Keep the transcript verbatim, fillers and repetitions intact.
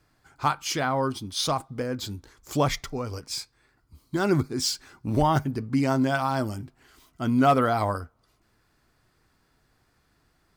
hot showers and soft beds and flush toilets. None of us wanted to be on that island another hour.